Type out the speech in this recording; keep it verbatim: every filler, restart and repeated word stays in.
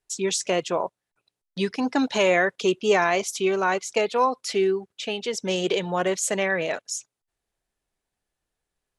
your schedule. You can compare K P Is to your live schedule to changes made in what-if scenarios.